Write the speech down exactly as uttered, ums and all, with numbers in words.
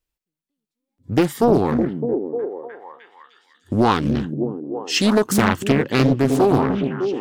Before. one. She looks after and before.